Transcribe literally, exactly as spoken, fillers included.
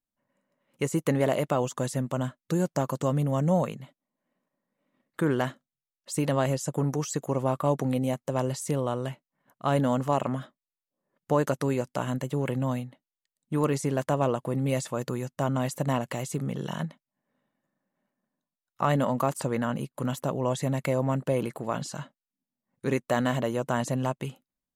Ja sitten vielä epäuskoisempana, tuijottaako tuo minua noin? Kyllä, siinä vaiheessa kun bussi kurvaa kaupungin jättävälle sillalle, Aino on varma. Poika tuijottaa häntä juuri noin, juuri sillä tavalla kuin mies voi tuijottaa naista nälkäisimmillään. Aino on katsovinaan ikkunasta ulos ja näkee oman peilikuvansa. Yrittää nähdä jotain sen läpi,